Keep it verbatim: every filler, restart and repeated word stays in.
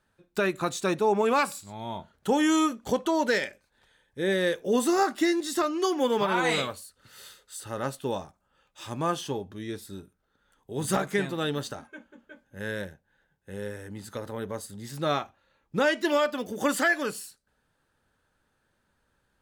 絶対勝ちたいと思います。ということで、えー、小沢健二さんのモノマネでございます、はい、さあラストは浜翔 ブイエス 小沢健となりました。えーえー、水川かたまりバスリスナー泣いてもらってもこれ最後です。